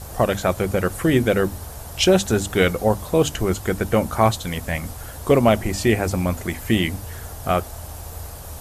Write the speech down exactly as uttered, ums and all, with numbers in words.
products out there that are free that are just as good or close to as good that don't cost anything. GoToMyPC has a monthly fee. Uh,